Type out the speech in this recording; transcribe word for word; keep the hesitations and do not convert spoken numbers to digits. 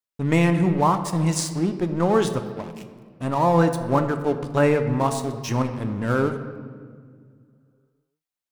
The man who walks in his sleep ignores the flesh and all its wonderful play of muscle, joint, and nerve.